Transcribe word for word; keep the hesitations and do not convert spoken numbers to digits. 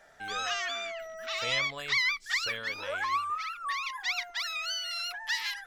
Family Serenade.